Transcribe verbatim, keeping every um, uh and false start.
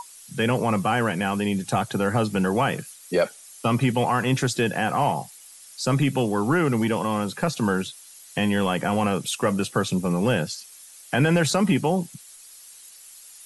they don't want to buy right now. They need to talk to their husband or wife. Yep. Some people aren't interested at all. Some people were rude and we don't know them as customers. And you're like, I want to scrub this person from the list. And then there's some people